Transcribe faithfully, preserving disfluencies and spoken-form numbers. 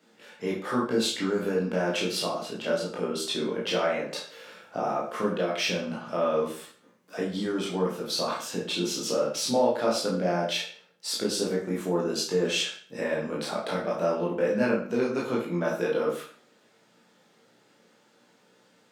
a purpose-driven batch of sausage as opposed to a giant uh, production of a year's worth of sausage. This is a small custom batch specifically for this dish, and we'll talk, talk about that a little bit. And then the, the cooking method of